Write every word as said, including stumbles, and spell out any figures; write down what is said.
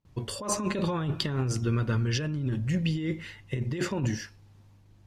L'amendement trois cent quatre-vingt-quinze de Madame Jeanine Dubié est défendu.